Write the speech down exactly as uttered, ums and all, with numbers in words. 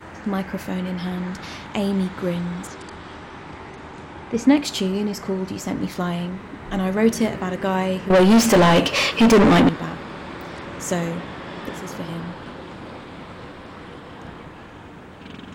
Microphone in hand, Amy grins. This next tune is called You Sent Me Flying, and I wrote it about a guy who I used to like who didn't like me back. So, this is for him.